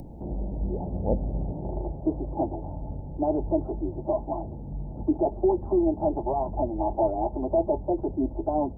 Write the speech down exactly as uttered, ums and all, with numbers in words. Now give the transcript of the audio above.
What? This is Temple. Now the centrifuge is offline. We've got four trillion tons of rock hanging off our ass, and without that centrifuge, the balance